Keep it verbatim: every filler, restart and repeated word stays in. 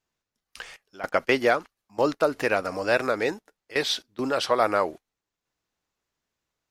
La capella, molt alterada modernament, és d'una sola nau.